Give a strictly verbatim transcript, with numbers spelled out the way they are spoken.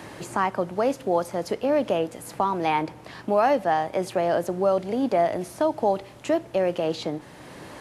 recycled wastewater to irrigate its farmland. Moreover, Israel is a world leader in so-called drip irrigation.